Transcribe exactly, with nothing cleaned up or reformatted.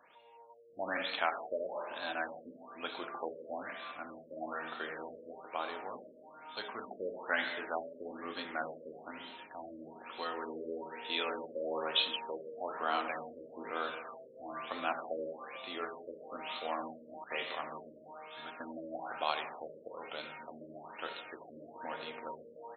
My name is Casper, and I'm Liquid Core Strength. I'm the founder and creator of this body of work. Liquid Core Strength is actually a moving meditation um, where we feel and feel relationship or grounding with the earth. Um, from that place, the earth will transform and shape our movement. Within the body starts to open and the starts to more deeply.